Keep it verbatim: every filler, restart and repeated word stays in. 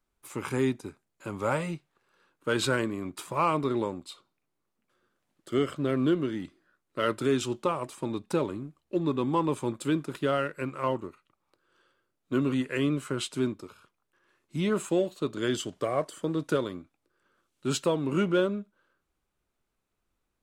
vergeten. En wij, wij zijn in het vaderland. Terug naar Numeri, naar het resultaat van de telling onder de mannen van twintig jaar en ouder. Numeri één vers twintig. Hier volgt het resultaat van de telling. De stam Ruben